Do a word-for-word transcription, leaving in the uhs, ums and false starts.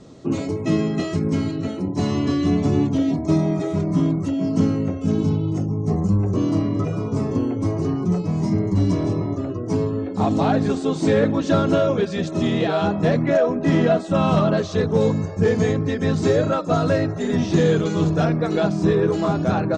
A paz e o sossego já não existia, até que um dia a sua hora chegou. Temente Bezerra, valente e ligeiro, nos dá cangaceiro uma carga